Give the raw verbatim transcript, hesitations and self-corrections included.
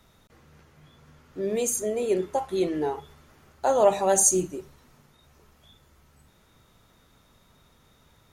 Mmi-s-nni yenṭeq, yenna: Ad ruḥeɣ, a Sidi.